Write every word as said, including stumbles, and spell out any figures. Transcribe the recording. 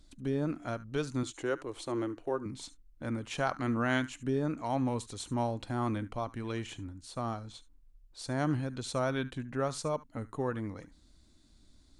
being a business trip of some importance, and the Chapman Ranch being almost a small town in population and size, Sam had decided to dress up accordingly.